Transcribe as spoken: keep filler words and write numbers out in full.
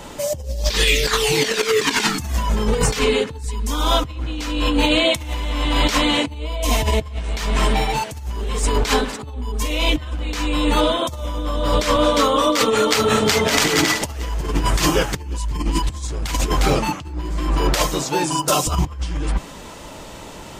Vezes das armadilhas.